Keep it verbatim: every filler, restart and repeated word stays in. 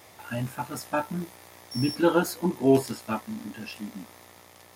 Einfaches Wappen, mittleres und großes Wappen unterschieden.